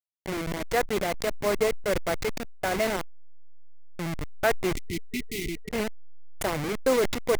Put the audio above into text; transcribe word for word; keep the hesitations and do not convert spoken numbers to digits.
महिन्याच्या बिलाचे बजेट करपाचें चिंततालें हांव. तुमकां देशपेटी सेवेंतल्यान सामील दवरची पडटली.